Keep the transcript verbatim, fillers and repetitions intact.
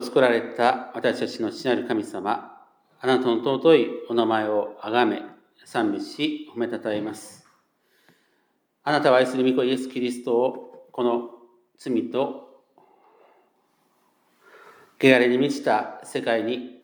作られた私たちの父なる神様、あなたの尊いお名前をあがめ、賛美し、褒めたたえます。あなたは愛する御子イエス・キリストをこの罪と汚れに満ちた世界に